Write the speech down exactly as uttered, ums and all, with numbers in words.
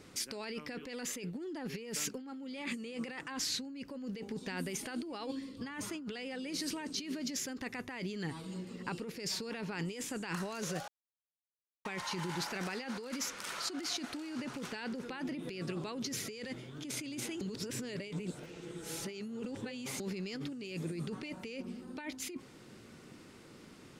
Histórica, pela segunda vez, uma mulher negra assume como deputada estadual na Assembleia Legislativa de Santa Catarina. A professora Vanessa da Rosa, Partido dos Trabalhadores, substitui o deputado Padre Pedro Baldiceira, que se licenciou. Movimento Negro e do P T participaram.